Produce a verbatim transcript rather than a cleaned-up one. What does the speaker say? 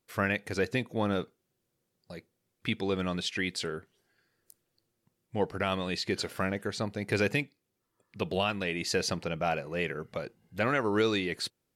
schizophrenic? Because I think one of like people living on the streets are more predominantly schizophrenic or something. Because I think the blonde lady says something about it later, but they don't ever really explain